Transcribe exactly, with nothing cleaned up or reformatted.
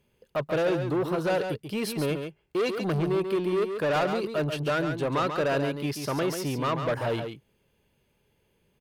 अप्रैल दो हज़ार इक्कीस में एक महीने के लिए करावी अंशदान जमा कराने की समय सीमा बढ़ाई।